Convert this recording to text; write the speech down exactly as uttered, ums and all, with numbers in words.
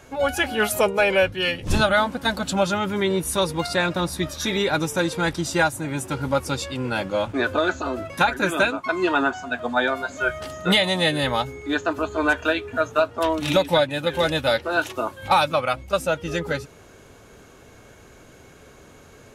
Uciekł już stąd najlepiej. Dzień dobry, ja mam pytanko, czy możemy wymienić sos, bo chciałem tam sweet chili, a dostaliśmy jakiś jasny, więc to chyba coś innego. Nie, to jest on. Tak, tak to jest ten? Tam nie ma napisanego majonezu. Nie, nie, nie, nie ma. Jest tam po prostu naklejka z datą i... Dokładnie, tak, dokładnie tak. To jest to. A, dobra, to sorki, dziękuję.